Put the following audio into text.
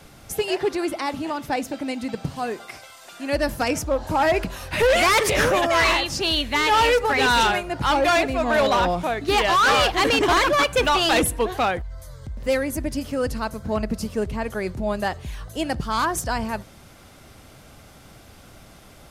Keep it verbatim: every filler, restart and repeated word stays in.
The thing you could do is add him on Facebook and then do the poke. You know, the Facebook poke? Who's That's creepy. That, that is creepy. Nobody's doing the poke I'm going anymore. For real life poke. Yeah, yeah. I, I mean, I'd like to Not think... Facebook poke. There is a particular type of porn, a particular category of porn that in the past I have